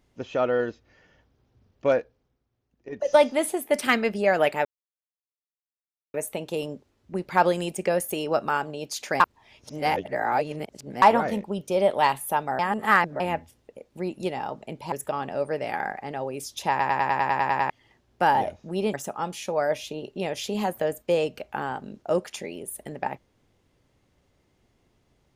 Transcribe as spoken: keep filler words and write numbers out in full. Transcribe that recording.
the shutters, but it's... But, like, this is the time of year, like, I was thinking we probably need to go see what Mom Needs trim. Yeah. I don't right. think we did it last summer. And I have, re, you know, and Pat's gone over there and always check, but yes. we didn't. So I'm sure she, you know, she has those big um, oak trees in the back.